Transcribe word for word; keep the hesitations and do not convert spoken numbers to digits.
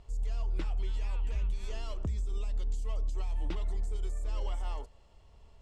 Scout knock me out, pack you out. Diesel like a truck driver. Welcome to the sour house.